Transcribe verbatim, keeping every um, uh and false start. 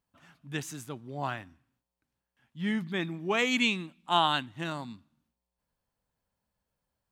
this is the one. You've been waiting on him.